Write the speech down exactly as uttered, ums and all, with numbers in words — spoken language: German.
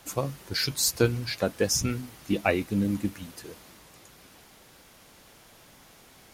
Opfer beschützten stattdessen die eigenen Gebiete.